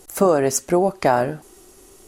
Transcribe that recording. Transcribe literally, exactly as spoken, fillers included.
förespråkar